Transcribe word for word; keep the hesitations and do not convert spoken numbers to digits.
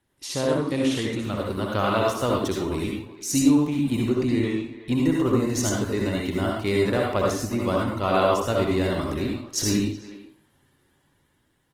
ഷാരം L ഷെയ്ഖിൽ നടക്കുന്ന കാലാവസ്ഥാ ഉച്ചകോടിയിൽ സി ഒ പി ഇരുപത്തിയേഴിൽ ഇന്ത്യൻ പ്രതിനിധി സംഘത്തെ നയിക്കുന്ന കേന്ദ്ര പരിസ്ഥിതി വനം കാലാവസ്ഥാ വ്യതിയാന മന്ത്രി ശ്രീ